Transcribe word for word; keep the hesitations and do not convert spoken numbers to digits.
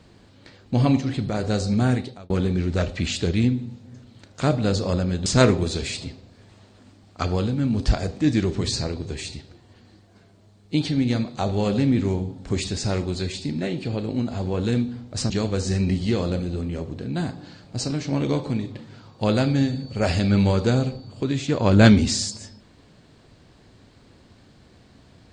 ما همونجور که بعد از مرگ عوالمی رو در پیش داریم، قبل از عالم دو سر گذاشتیم، عوالم متعددی رو پشت سر گذاشتیم. این که میگم عوالمی رو پشت سر گذاشتیم، نه اینکه حالا اون عوالم مثلا جا و زندگی عالم دنیا بوده، نه. مثلا شما نگاه کنید، عالم رحم مادر خودش یه عالمی است.